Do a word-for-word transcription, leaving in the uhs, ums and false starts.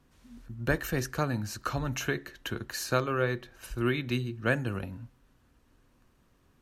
Backface culling is a common trick to accelerate three D rendering.